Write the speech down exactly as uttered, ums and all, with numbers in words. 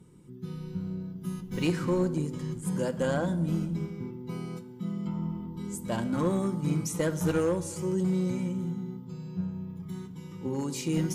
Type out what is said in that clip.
Приходит с годами, становимся взрослыми, учимся